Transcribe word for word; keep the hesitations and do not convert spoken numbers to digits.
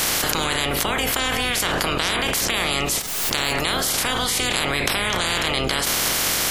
With more than forty-five years of combined experience, diagnose, troubleshoot, and repair lab and industrial